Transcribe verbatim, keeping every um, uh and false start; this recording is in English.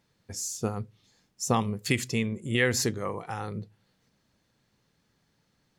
It's uh, some fifteen years ago, and